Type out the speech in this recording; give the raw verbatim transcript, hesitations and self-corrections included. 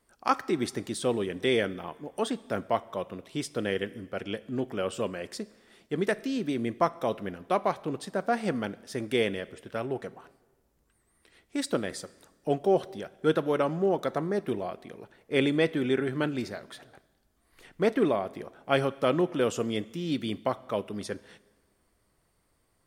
Aktiivistenkin solujen D N A on osittain pakkautunut histoneiden ympärille nukleosomeiksi, ja mitä tiiviimmin pakkautuminen on tapahtunut, sitä vähemmän sen geenejä pystytään lukemaan. Histoneissa on kohtia, joita voidaan muokata metylaatiolla, eli metyyliryhmän lisäyksellä. Metylaatio aiheuttaa nukleosomien tiiviin pakkautumisen